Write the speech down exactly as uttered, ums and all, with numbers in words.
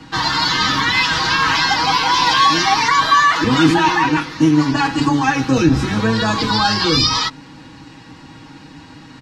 Yung isa, anak din ng dati kong idol. Sino ba yung dati kong idol?